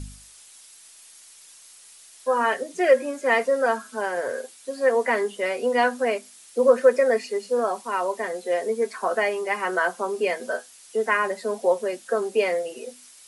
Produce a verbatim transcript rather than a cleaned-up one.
哇，这个听起来真的很，就是我感觉应该会，如果说真的实施的话，我感觉那些朝代应该还蛮方便的，就是大家的生活会更便利。